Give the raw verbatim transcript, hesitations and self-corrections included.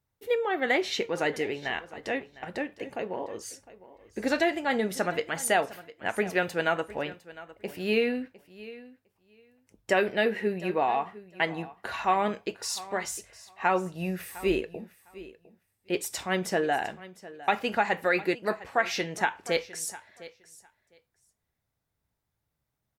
even in my relationship, was I doing that? I don't, I don't think I was. Because I don't think I knew some of it myself. That brings me on to another point. If you don't know who you are and you can't express how you feel, it's time to learn. I think I had very good repression tactics